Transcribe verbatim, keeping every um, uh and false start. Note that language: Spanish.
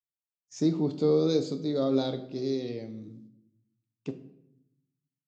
Sí, justo de eso te iba a hablar, que, que